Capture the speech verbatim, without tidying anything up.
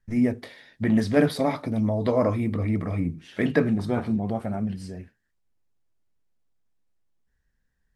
ديت. بالنسبه لي بصراحه كان الموضوع رهيب رهيب رهيب. فانت بالنسبه لك الموضوع كان عامل ازاي؟